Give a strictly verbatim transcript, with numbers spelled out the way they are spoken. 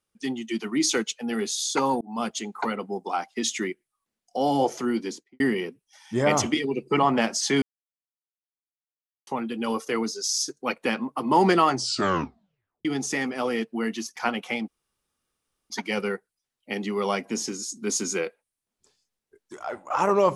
then you do the research, and there is so much incredible Black history all through this period. Yeah. And to be able to put on that suit, I wanted to know if there was a, like that, a moment on so. you and Sam Elliott where it just kind of came together and you were like, this is, this is it. I, I don't know if